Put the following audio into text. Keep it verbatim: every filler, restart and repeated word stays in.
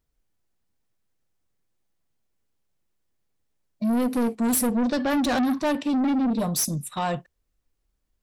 Evet, evet Buse, burada bence anahtar kelime ne biliyor musun? Fark.